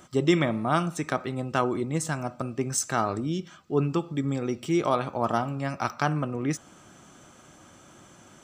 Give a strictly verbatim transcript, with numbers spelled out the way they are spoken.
Jadi memang sikap ingin tahu ini sangat penting sekali untuk dimiliki oleh orang yang akan menulis